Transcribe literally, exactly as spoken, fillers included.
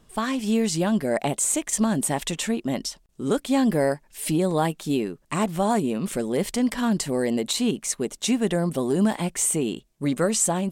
Five years younger at six months after treatment. Look younger, feel like you. Add volume for lift and contour in the cheeks with Juvederm Voluma X C. Reverse sign